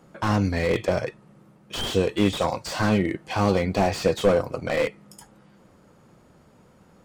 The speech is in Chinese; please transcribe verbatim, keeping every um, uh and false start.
暗酶的是一种参与嘌呤代谢作用的酶。